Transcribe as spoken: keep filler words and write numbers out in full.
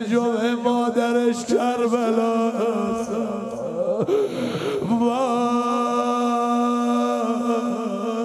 جمعه مادرش کربلا